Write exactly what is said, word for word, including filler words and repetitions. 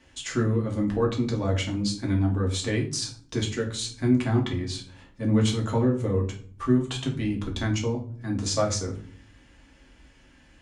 It's true of important elections in a number of states, districts, and counties in which the colored vote proved to be potential and decisive.